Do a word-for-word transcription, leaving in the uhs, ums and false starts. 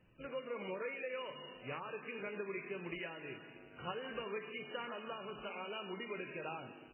கொள்ற முறையிலையோ யாருக்கும் கண்டுபிடிக்க முடியாது. கல்ப வச்சுத்தான் அல்லாஹ் தஆலா முடிவெடுக்கிறான்.